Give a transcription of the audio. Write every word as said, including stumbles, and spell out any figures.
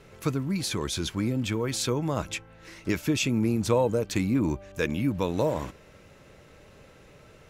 for the resources we enjoy so much. If fishing means all that to you, then you belong